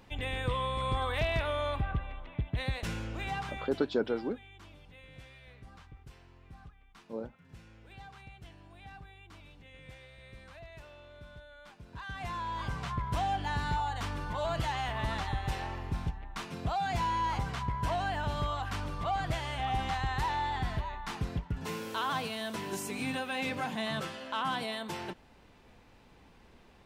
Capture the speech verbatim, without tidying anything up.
Après, toi, tu y as déjà joué? Ouais. I am the seed of Abraham. I am the